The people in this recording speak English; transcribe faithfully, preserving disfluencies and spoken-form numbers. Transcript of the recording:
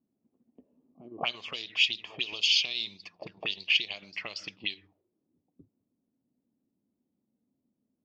I'm afraid she'd feel ashamed to think she hadn't trusted you.